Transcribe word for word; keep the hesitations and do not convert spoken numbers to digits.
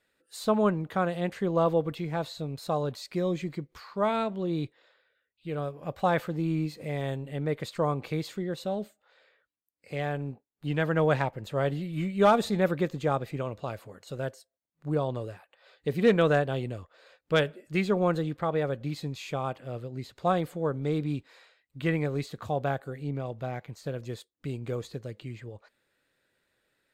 someone kind of entry level, but you have some solid skills, you could probably, you know, apply for these and, and make a strong case for yourself. And you never know what happens, right? You, you obviously never get the job if you don't apply for it. So that's, we all know that. If you didn't know that, now you know. But these are ones that you probably have a decent shot of at least applying for, and maybe getting at least a call back or email back instead of just being ghosted like usual.